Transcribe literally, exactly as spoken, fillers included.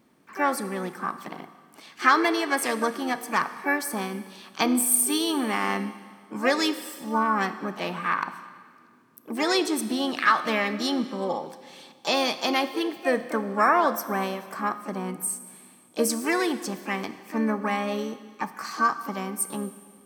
Girls are really confident. How many of us are looking up to that person and seeing them really flaunt what they have? Really just being out there and being bold. And, and I think that the world's way of confidence is really different from the way of confidence in